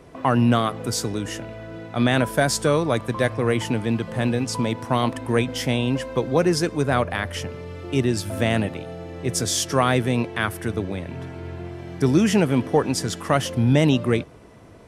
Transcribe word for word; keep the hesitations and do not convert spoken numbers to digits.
are not the solution. A manifesto, like the Declaration of Independence, may prompt great change, but what is it without action? It is vanity. It's a striving after the wind. Delusion of importance has crushed many great